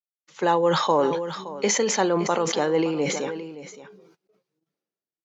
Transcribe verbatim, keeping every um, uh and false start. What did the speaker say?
Flower Hall es el salón parroquial de la iglesia.